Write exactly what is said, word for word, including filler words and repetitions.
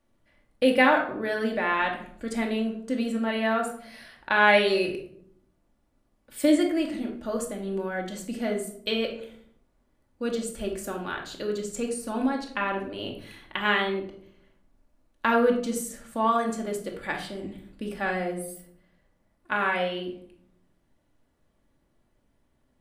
It got really bad pretending to be somebody else. I physically couldn't post anymore just because it would just take so much. It would just take so much out of me, and I would just fall into this depression because I